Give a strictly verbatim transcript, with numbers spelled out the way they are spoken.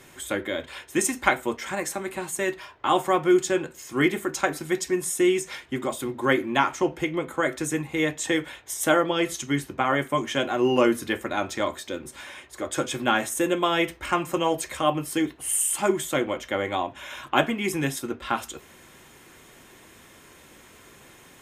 So good. So this is packed full of tranexamic acid, alpha-arbutin, three different types of vitamin C's. You've got some great natural pigment correctors in here too, ceramides to boost the barrier function, and loads of different antioxidants. It's got a touch of niacinamide, panthenol to carbon soothe, so, so much going on. I've been using this for the past